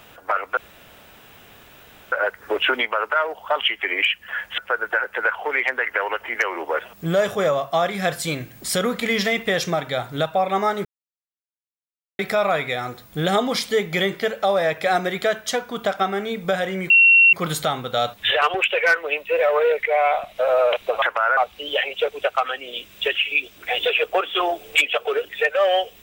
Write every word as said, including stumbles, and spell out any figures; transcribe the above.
بغداد بوچونی بغداد و خەڵکی تریش تدخلی هەندێک دەوڵەتی دەوروبەر لای خۆیەوە ئاری هەرچین سەرۆکی لیژنەی پێشمەرگە لە پارلەمانی ئەمریکا ڕایگەیاند لە هەموو شتێک گرنگتر ئەوەیە کە ئەمریکا چەک و تەقەمەنی بە هەرێمی کوردستان بدات. لە هەموو شتەکان مهمتر ئەوەیە کە یعنی چەک و تەقەمەنی چەکی قورس و لەگەڵ